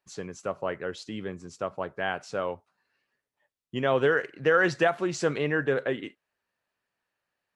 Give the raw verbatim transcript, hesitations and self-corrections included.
and stuff like, or Stevens and stuff like that. So, you know, there, there is definitely some inner, de-